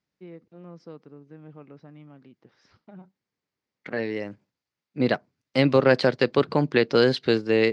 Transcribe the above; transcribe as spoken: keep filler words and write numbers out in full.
Sí, con nosotros, de mejor los animalitos. Re bien. Mira, emborracharte por completo después de